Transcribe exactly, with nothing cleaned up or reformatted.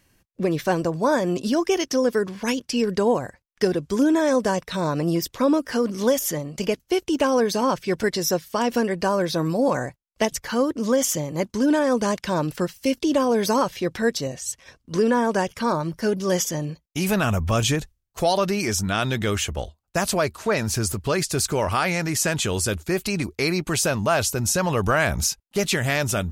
When you find the one, you'll get it delivered right to your door. Go to Blue Nile dot com and use promo code LISTEN to get fifty dollars off your purchase of five hundred dollars or more. That's code LISTEN at Blue Nile dot com for fifty dollars off your purchase. Blue Nile dot com, code LISTEN. Even on a budget, quality is non-negotiable. That's why Quince is the place to score high-end essentials at fifty to eighty percent less than similar brands. Get your hands on